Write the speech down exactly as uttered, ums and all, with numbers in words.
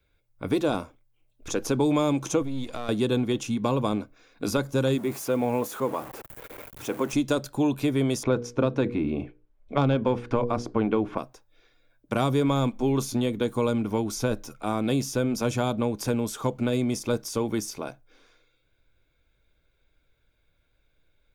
Vida, před sebou mám křoví a jeden větší balvan, za který bych se mohl schovat. Přepočítat kulky, vymyslet strategii. A nebo v to aspoň doufat. Právě mám puls někde kolem dvou set a nejsem za žádnou cenu schopnej myslet souvisle.